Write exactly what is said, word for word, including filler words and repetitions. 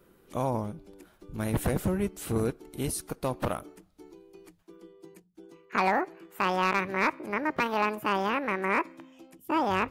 Oh, my favorite food is ketoprak. Halo, saya Rahmat. Nama panggilan saya Mamat. Saya